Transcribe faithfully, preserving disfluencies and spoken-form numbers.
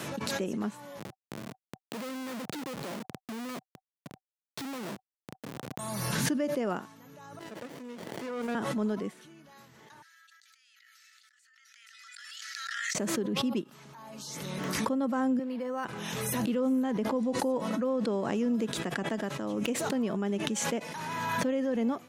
生きています。いろんな出来事、物、生き物、すべては私に必要なものです。感謝する日々。この番組ではいろんなデコボコロードを歩んできた方々をゲストにお招きして、それぞれの